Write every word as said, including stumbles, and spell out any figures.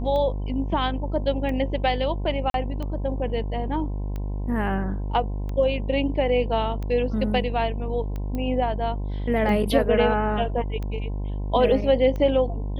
वो इंसान को खत्म करने से पहले वो परिवार भी तो खत्म कर देता है ना। हाँ। अब कोई ड्रिंक करेगा, फिर उसके हम्म, परिवार में वो इतनी ज्यादा लड़ाई झगड़े झगड़ा वगैरह करेंगे, और उस लड़ाई वजह से लोग